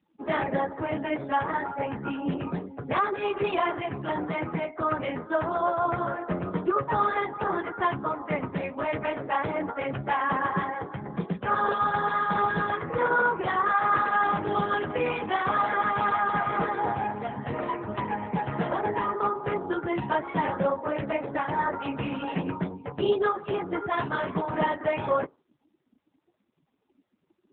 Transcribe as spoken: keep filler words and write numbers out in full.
Nada puede dejarse en ti, la alegría resplandece con el sol. Tu corazón está contento y vuelves a empezar. No has logrado olvidar los momentos del pasado, vuelves a vivir y no sientes amargura de corazón.